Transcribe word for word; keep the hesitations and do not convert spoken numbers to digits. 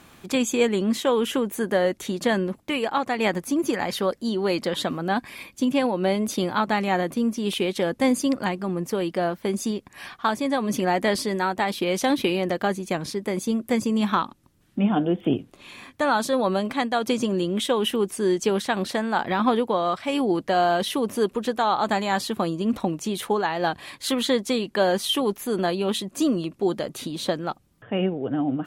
这些零售数字的提振对于澳大利亚的经济来说意味着什么呢？今天我们请澳大利亚的经济学者邓鑫来跟我们做一个分析。好，现在我们请来的是南澳大学商学院的高级讲师邓鑫。邓鑫你好。你好 Lucy。 邓老师，我们看到最近零售数字就上升了，然后如果黑五的数字不知道澳大利亚是否已经统计出来了，是不是这个数字呢又是进一步的提升了？黑五呢，我们